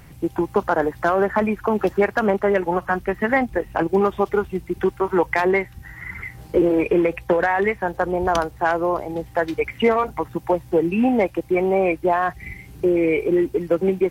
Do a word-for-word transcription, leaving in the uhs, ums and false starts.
instituto para el Estado de Jalisco, aunque ciertamente hay algunos antecedentes. Algunos otros institutos locales eh, electorales han también avanzado en esta dirección. Por supuesto el I N E, que tiene ya eh, el, el dos mil